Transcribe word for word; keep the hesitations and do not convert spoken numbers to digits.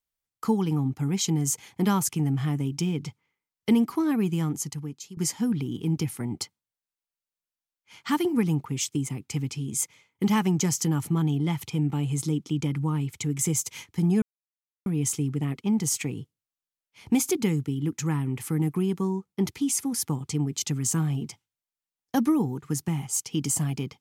calling on parishioners and asking them how they did, an inquiry the answer to which he was wholly indifferent. Having relinquished these activities, and having just enough money left him by his lately dead wife to exist penuriously without industry, Mister Dobey looked round for an agreeable and peaceful spot in which to reside. Abroad was best, he decided,